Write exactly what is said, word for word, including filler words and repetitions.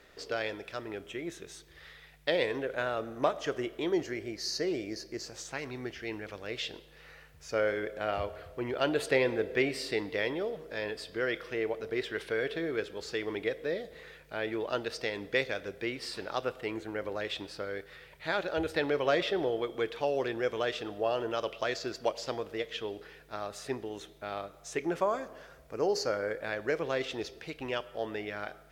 this day and the coming of Jesus. And um, much of the imagery he sees is the same imagery in Revelation. So uh, when you understand the beasts in Daniel, and it's very clear what the beasts refer to, as we'll see when we get there, uh, you'll understand better the beasts and other things in Revelation. So how to understand Revelation? Well, we're told in Revelation one and other places what some of the actual uh, symbols uh, signify, but also uh, Revelation is picking up on the uh,